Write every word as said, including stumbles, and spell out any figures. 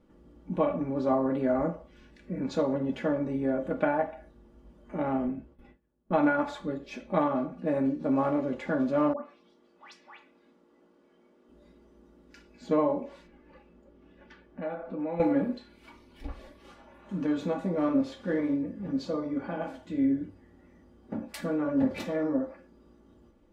button was already on, and so when you turn the uh, the back um, on-off switch on, then the monitor turns on. So at the moment there's nothing on the screen, and so you have to turn on your camera